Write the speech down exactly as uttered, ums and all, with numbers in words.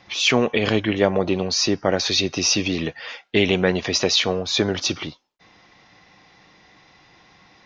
corruption est régulièrement dénoncée par la société civile et les manifestations se multiplient.